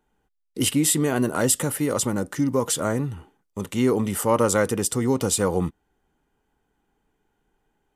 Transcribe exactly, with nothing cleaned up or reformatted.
Ich gieße mir einen Eiskaffee aus meiner Kühlbox ein und gehe um die Vorderseite des Toyotas herum.